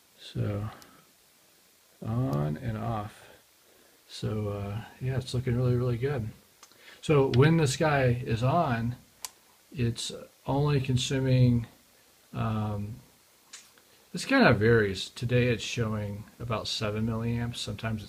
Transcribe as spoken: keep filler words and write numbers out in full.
So on and off. So uh, yeah, it's looking really, really good. So when this guy is on, it's only consuming, um, this kind of varies. Today it's showing about seven milliamps. Sometimes